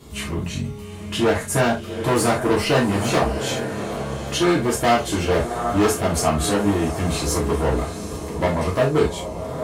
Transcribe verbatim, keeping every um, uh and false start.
ludzi. Czy ja chcę to zaproszenie wziąć? Czy wystarczy, że jestem sam sobie i tym się zadowolę? Bo może tak być.